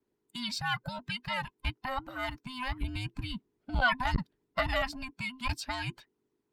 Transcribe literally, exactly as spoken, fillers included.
ईशा कोप्पिकर एकटा भारतीय अभिनेत्री, मॉडल आ राजनीतिज्ञ छथि।